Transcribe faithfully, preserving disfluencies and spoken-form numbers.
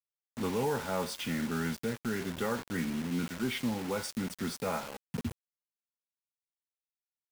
The lower house chamber is decorated dark green in the traditional Westminster style.